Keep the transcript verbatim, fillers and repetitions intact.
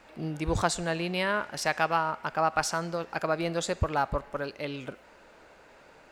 dibujas una línea, se acaba, acaba pasando, acaba viéndose por, la, por, por el, el,